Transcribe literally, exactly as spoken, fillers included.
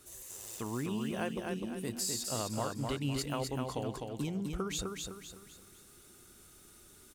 three, I believe. It's uh, Martin Denny's album called In Person.